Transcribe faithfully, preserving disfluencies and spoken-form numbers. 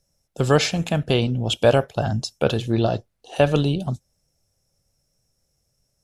The Russian campaign was better planned, but it relied heavily on